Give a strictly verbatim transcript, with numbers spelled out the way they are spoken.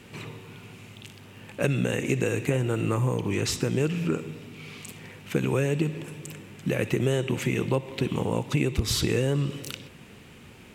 أما إذا كان النهار يستمر فالواجب الاعتماد في ضبط مواقيت الصيام